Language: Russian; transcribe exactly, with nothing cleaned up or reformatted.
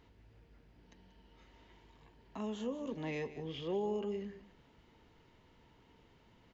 ажурные узоры